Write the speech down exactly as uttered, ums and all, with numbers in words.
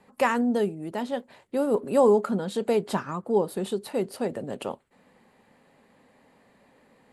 干的鱼，但是又有又有可能是被炸过，所以是脆脆的那种。